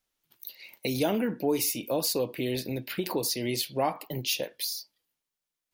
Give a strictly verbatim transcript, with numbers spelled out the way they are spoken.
A younger Boycie also appears in the prequel series "Rock and Chips".